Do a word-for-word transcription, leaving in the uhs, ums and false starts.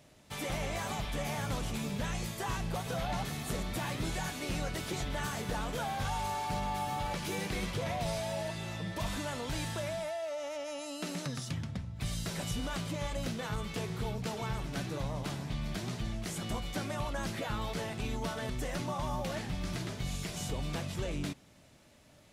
出会ってあの日泣いたこと絶対無駄にはできないだろう。響け僕らのリベンジ。勝ち負けになんてこだわんなど悟った妙な顔で言われてもそんな綺麗